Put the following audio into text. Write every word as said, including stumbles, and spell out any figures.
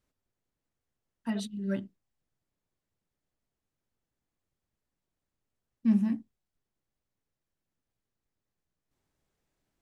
Fragile, oui. Mhm.